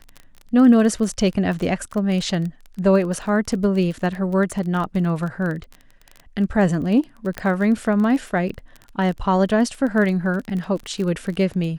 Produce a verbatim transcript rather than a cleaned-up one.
No notice was taken of the exclamation, though it was hard to believe that her words had not been overheard. And presently, recovering from my fright, I apologized for hurting her and hoped she would forgive me.